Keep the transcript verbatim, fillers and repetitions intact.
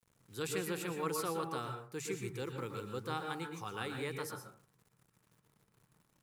जशें जशें वर्सा वता तशी भितर प्रगल्भता आनी खोलाय येत आसा.